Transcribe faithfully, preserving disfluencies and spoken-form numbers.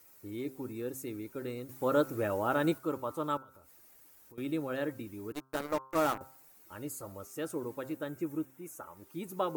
हे कुरियर सेवे कडेन परत वेव्हार आनीक करपाचो ना म्हाका. पयलीं म्हळ्यार डिलिव्हरी जाल्लो कळाव आनी समस्या सोडोवपाची तांची वृत्ती सामकीच बाबत.